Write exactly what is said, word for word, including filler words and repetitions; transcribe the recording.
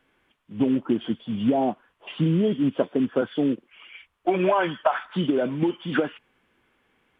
donc ce qui vient signer d'une certaine façon au moins une partie de la motivation